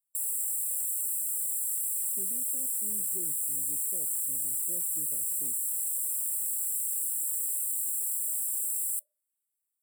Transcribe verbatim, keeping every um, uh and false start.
Tomato-free zone and resort na na Cross River State.